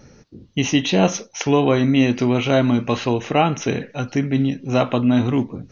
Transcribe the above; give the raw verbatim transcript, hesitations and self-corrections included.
И сейчас слово имеет уважаемый посол Франции от имени Западной группы.